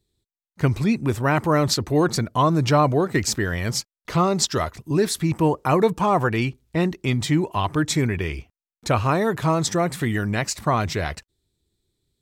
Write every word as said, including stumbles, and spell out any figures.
Complete with wraparound supports and on-the-job work experience, Construct lifts people out of poverty and into opportunity. To hire Construct for your next project,